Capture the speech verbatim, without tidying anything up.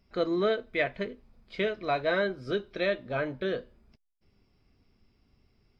قلعہ پٮ۪ٹھٕ چھِ لگان زٕ ترٛےٚ گھنٹہٕ